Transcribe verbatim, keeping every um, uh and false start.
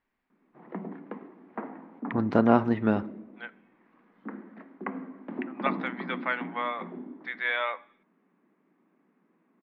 Und danach nicht mehr? Ne. Nach der Wiedervereinigung war D D R